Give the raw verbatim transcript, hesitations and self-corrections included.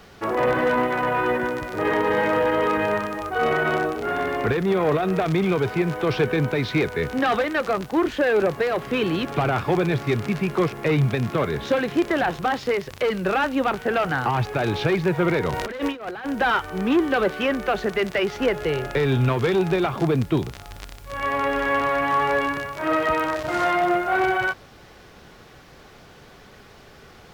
Premio Holanda mil novecientos setenta y siete. Noveno concurso europeo Philip. Para jóvenes científicos e inventores. Solicite las bases en Radio Barcelona. Hasta el seis de febrero. Premio Holanda mil novecientos setenta y siete. El Nobel de la Juventud.